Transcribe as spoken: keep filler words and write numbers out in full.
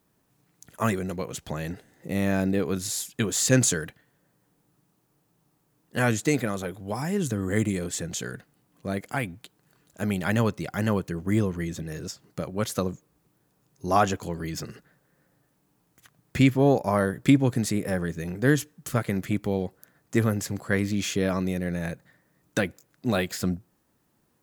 I don't even know what was playing. And it was it was censored. And I was thinking, I was like, why is the radio censored? Like, I, I mean, I know what the I know what the real reason is, but what's the logical reason? People are people can see everything. There's fucking people doing some crazy shit on the internet, like like some